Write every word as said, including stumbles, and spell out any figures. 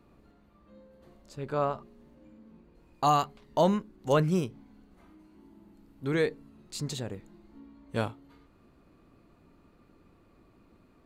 제가 아 엄원희 노래 진짜 잘해. 야